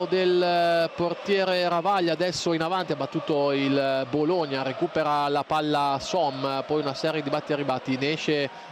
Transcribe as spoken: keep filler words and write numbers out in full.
del portiere Ravaglia, adesso in avanti ha battuto il Bologna, recupera la palla Som, poi una serie di batti e ribatti, ne esce